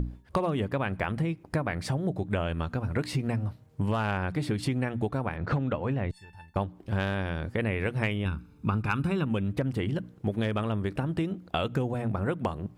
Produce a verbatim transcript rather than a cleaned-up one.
Có bao giờ các bạn cảm thấy các bạn sống một cuộc đời mà các bạn rất siêng năng không? Và cái sự siêng năng của các bạn không đổi lại sự thành công. À, cái này rất hay nha. Bạn cảm thấy là mình chăm chỉ lắm. Một ngày bạn làm việc tám tiếng, ở cơ quan bạn rất bận,